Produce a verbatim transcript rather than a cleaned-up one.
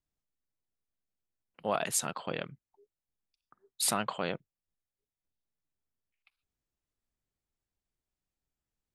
Ouais, c'est incroyable. C'est incroyable.